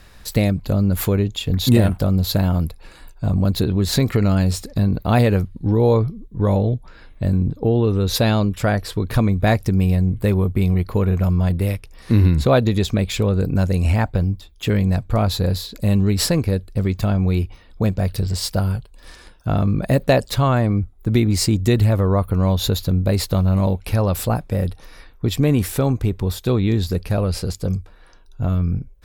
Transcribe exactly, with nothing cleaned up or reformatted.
stamped on the footage and stamped yeah. on the sound. Um, once it was synchronized, and I had a raw roll, and all of the sound tracks were coming back to me, and they were being recorded on my deck. Mm-hmm. So I had to just make sure that nothing happened during that process and resync it every time we went back to the start. Um, at that time, the B B C did have a rock and roll system based on an old Keller flatbed, which many film people still use the Keller system. Um,